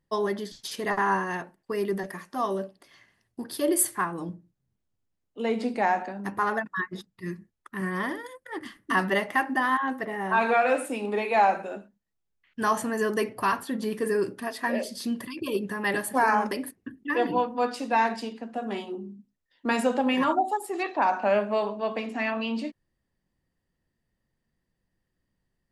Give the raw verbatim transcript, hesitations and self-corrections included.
bola de tirar coelho da cartola, o que eles falam? Lady Gaga. A palavra mágica. Ah, abracadabra. Agora sim, obrigada. Nossa, mas eu dei quatro dicas, eu praticamente te entreguei, então é melhor você fazer uma Tá, bem simples pra eu mim. vou, vou te dar a dica também. Mas eu também não Tá. vou facilitar, tá? Eu vou, vou pensar em alguém de